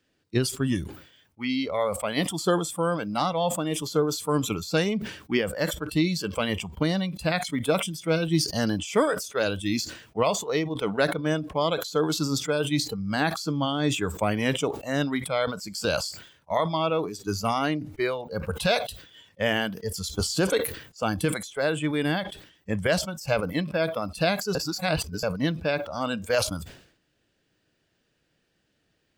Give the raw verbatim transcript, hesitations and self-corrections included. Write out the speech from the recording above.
is for you. We are a financial service firm, and not all financial service firms are the same. We have expertise in financial planning, tax reduction strategies, and insurance strategies. We're also able to recommend products, services, and strategies to maximize your financial and retirement success. Our motto is design, build, and protect, and it's a specific scientific strategy we enact. Investments have an impact on taxes. This has to have an impact on investments.